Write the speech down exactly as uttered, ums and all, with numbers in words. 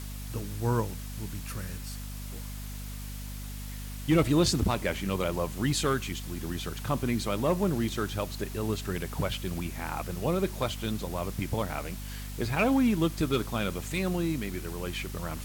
the world will be transformed. You know, if you listen to the podcast, you know that I love research. I used to lead a research company, so I love when research helps to illustrate a question we have. And one of the questions a lot of people are having is, how do we look to the decline of a family, maybe the relationship around